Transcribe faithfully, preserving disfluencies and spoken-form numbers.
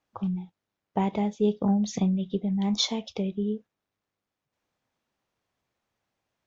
کنه. بعد از یک عمر زندگی به من شک داری؟